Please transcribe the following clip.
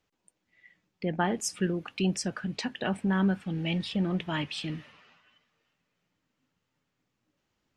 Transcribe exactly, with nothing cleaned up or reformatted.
Der Balzflug dient zur Kontaktaufnahme von Männchen und Weibchen.